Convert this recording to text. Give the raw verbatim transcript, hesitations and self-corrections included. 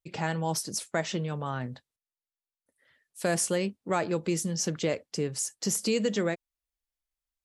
you can whilst it's fresh in your mind. Firstly, write your business objectives to steer the direction